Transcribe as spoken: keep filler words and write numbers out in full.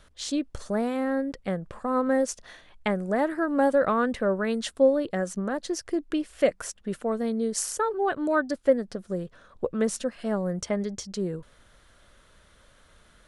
She planned and promised and led her mother on to arrange fully as much as could be fixed before they knew somewhat more definitively what Mister Hale intended to do.